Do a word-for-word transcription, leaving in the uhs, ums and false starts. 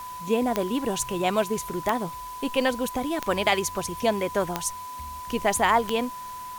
llena de libros que ya hemos disfrutado y que nos gustaría poner a disposición de todos. Quizás a alguien